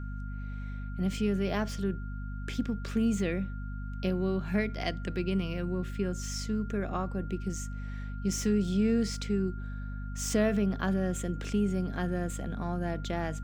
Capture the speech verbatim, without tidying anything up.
And if you're the absolute people pleaser, it will hurt at the beginning. It will feel super awkward because you're so used to serving others and pleasing others and all that jazz.